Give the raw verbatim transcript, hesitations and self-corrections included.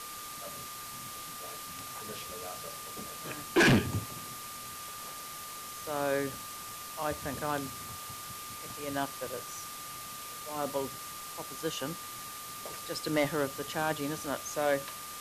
So I think I'm happy enough that it's a viable proposition. It's just a matter of the charging, isn't it? So